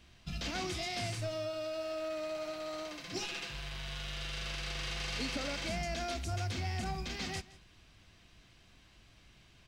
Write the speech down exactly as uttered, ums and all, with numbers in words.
Huyendo. Y solo quiero, solo quiero un